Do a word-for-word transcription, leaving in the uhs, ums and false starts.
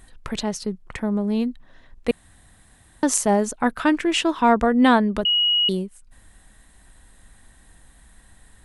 protested Tourmaline. The clause says our country shall harbor none but thieves.